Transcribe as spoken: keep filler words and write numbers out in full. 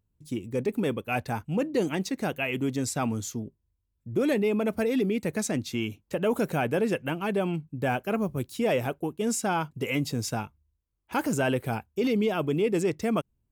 ke ga duk mai bukata muddin an cika ƙa'idojin samun su. Dole ne manufar ilimi ta kasance ta ɗaukaka darajar ɗan adam da ƙarfafa kiyaye haƙoƙinsa da ‘yancinsa. Haka zalika, ilimi abu ne da zai taimaka